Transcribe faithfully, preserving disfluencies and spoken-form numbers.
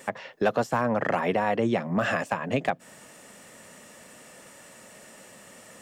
แล้วก็สร้างรายได้ได้อย่างมหาศาลให้กับ